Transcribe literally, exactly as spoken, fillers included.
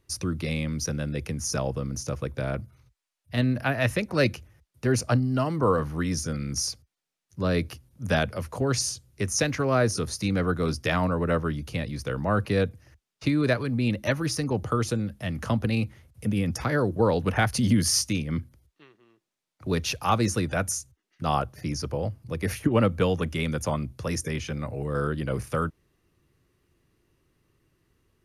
through games, and then they can sell them and stuff like that. And I, I think like there's a number of reasons like that. Of course, it's centralized, so if Steam ever goes down or whatever, you can't use their market. Two, that would mean every single person and company in the entire world would have to use Steam, mm-hmm. which obviously that's not feasible. Like if you want to build a game that's on PlayStation or, you know, third